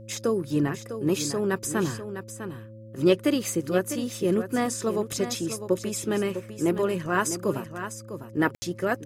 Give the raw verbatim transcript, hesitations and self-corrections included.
čtou jinak, než jsou napsaná. V některých situacích je nutné slovo přečíst po písmenech neboli hláskovat. Například,